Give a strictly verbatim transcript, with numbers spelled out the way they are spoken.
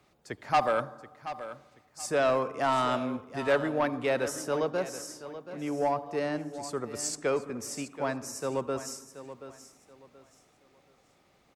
to cover. To cover. So, um, did everyone get a syllabus when you walked in? Just sort of a scope and sequence syllabus?